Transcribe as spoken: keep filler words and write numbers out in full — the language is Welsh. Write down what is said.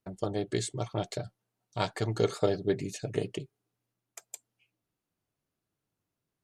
anfonebus marchnata ac ymgyrchoedd wedi'u targedu.